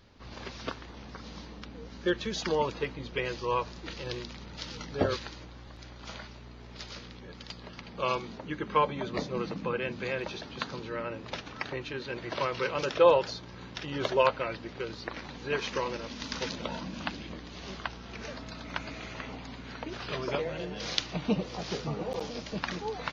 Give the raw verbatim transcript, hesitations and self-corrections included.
They're too small to take these bands off, and they're um, you could probably use what's known as a butt end band. It just just comes around and pinches and be fine. But on adults, you use lock-ons because they're strong enough to take them off. So we got one in there.